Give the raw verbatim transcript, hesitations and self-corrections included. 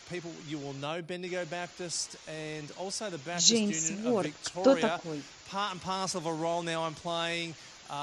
people you will know Bendigo Baptist and also the Baptist Джеймс Union of Victoria. Part and parcel of a role now I'm playing.